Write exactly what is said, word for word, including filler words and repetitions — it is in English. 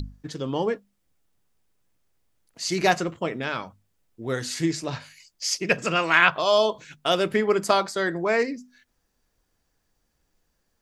into the moment, she got to the point now where she's like, she doesn't allow other people to talk certain ways.